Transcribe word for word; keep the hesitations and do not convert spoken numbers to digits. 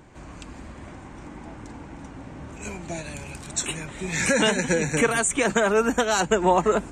Kraska narida qani bor.